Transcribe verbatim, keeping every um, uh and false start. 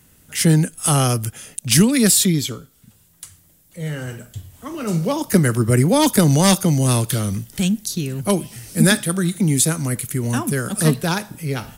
Of Julius Caesar. And I want to welcome everybody. Welcome, welcome, welcome. Thank you. Oh, and that, Deborah, you can use that mic if you want oh, there. Okay. Oh, that, yeah.